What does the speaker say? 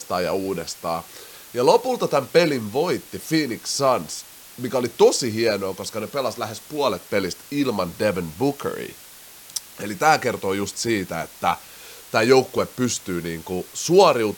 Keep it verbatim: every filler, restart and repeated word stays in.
uudestaan ja uudestaan. Ja lopulta tämän pelin voitti Phoenix Suns, mikä oli tosi hienoa, koska ne pelasi lähes puolet pelistä ilman Devin Bookeria. Eli tää kertoo just siitä, että tämä joukkue pystyy niinku suoriut,